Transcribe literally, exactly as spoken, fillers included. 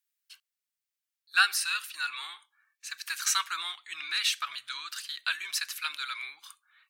L'âme sœur, finalement, c'est peut-être simplement une mèche parmi d'autres qui allume cette flamme de l'amour